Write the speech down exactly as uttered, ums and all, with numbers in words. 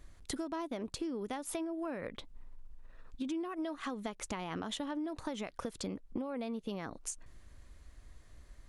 to go by them, too, without saying a word. You do not know how vexed I am. I shall have no pleasure at Clifton, nor in anything else.